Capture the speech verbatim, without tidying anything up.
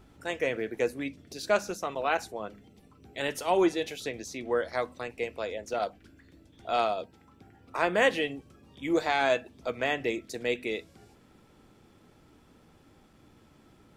Clank gameplay, because we discussed this on the last one, and it's always interesting to see where how Clank gameplay ends up. Uh, I imagine you had a mandate to make it